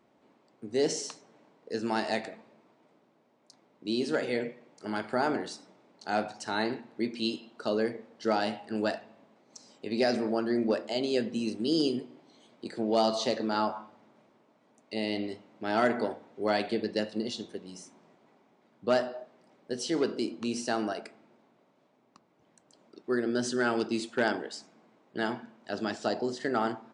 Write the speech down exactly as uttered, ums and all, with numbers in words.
This is my echo. These right here are my parameters. I have time, repeat, color, dry, and wet. If you guys were wondering what any of these mean, you can well check them out in my article where I give a definition for these. But let's hear what the, these sound like. We're going to mess around with these parameters. Now, as my cycle is turned on,